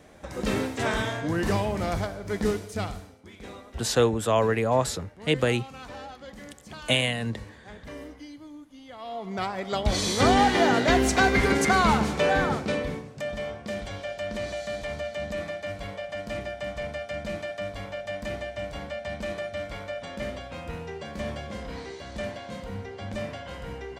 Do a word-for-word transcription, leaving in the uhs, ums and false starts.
We're gonna have a good time. The episode was already awesome. Hey, buddy. And all night long. Oh yeah, let's have a good time. Yeah.